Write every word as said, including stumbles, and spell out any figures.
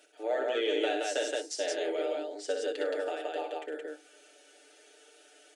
Hardly in that sense, Samuel, said the terrified doctor.